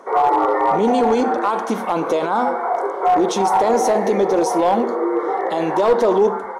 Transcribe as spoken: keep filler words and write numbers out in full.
Mini-whip active antenna, which is ten centimeters long, and delta loop